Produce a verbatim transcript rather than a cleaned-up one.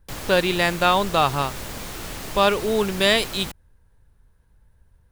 करी लैंदा होंदा हा, पर हून में इक